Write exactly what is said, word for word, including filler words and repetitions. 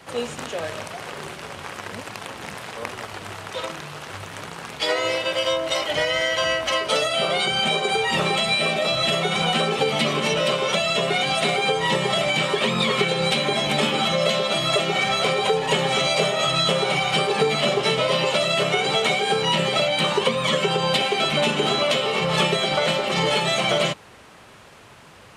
Please enjoy it.